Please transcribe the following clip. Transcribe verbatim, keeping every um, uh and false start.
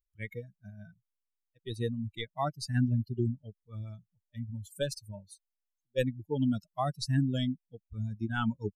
gesprekken. Uh, heb je zin om een keer artist handling te doen op, uh, op een van onze festivals? Ben ik begonnen met artist handling op uh, Dynamo Open